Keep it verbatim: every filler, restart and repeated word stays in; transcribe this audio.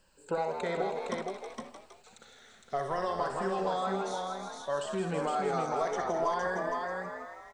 throttle cable. cable. I've run all my fuel lines, or excuse me, my uh, electrical wiring.